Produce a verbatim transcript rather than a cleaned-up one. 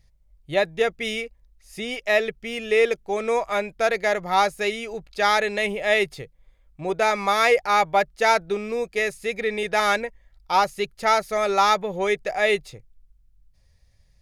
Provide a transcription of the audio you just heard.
यद्यपि, सी.एल.पी. लेल कोनो अन्तर्गर्भाशयी उपचार नहि अछि, मुदा माय आ बच्चा दुनूकेँ शीघ्र निदान आ शिक्षासँ लाभ होइत अछि।